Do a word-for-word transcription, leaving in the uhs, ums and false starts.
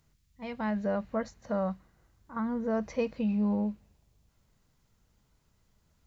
I was the first uh, on the take you